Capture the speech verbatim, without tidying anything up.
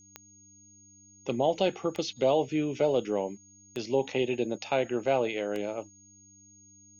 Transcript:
The multi-purpose Bellevue Velodrome is located in the Tyger Valley area of